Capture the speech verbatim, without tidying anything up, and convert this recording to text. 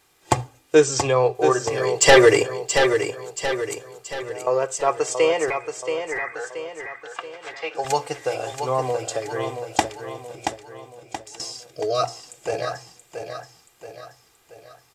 This is no ordinary integrity, integrity, integrity, integrity. Oh, that's not the standard. Not the standard. Not the standard. Take a look at the normal integrity. A lot thinner, thinner, thinner, thinner.